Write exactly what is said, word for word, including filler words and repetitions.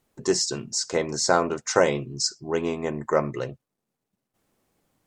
the distance came the sound of trains ringing and grumbling.